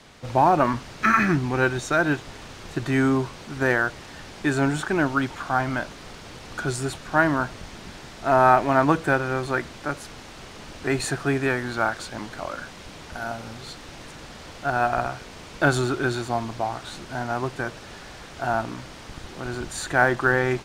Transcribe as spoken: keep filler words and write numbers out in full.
bottom, what I decided to do there is I'm just going to reprime it, because this primer, uh, when I looked at it, I was like, that's basically the exact same color as uh, as, as is on the box. And I looked at um, what is it, Sky Gray